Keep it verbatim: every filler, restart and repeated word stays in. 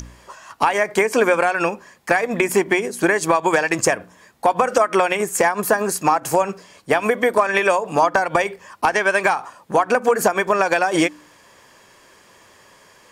ఆయా కేసుల వివరాలను క్రైమ్ డీసీపీ సురేష్ బాబు వెల్లడించారు. కొబ్బరి తోటలోని శాంసంగ్ స్మార్ట్ ఫోన్, ఎంవిపి కాలనీలో మోటార్ బైక్, అదేవిధంగా వడ్లపూడి సమీపంలో గల